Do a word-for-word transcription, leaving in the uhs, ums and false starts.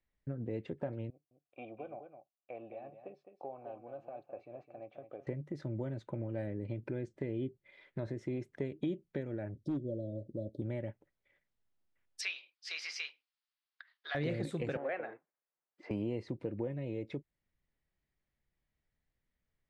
No, de hecho, también, y bueno, el de antes con algunas adaptaciones que han hecho al presente son buenas, como la del ejemplo este de It. No sé si viste It, pero la antigua, la, la primera. Sí, sí, sí, sí. La vieja Que es súper esa, buena. sí, es súper buena y de hecho